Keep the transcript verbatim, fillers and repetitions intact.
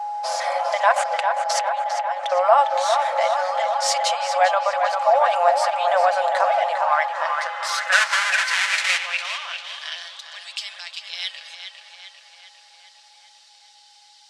Then after that, Sabina spent a lot in little cities where nobody was going when Sabina wasn't coming anymore. And when we came back again,